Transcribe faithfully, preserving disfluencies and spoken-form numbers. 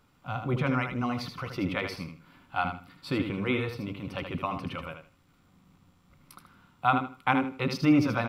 uh, we generate nice, pretty JSON. Um, so you can read it and you can take advantage of it. Um, and it's these event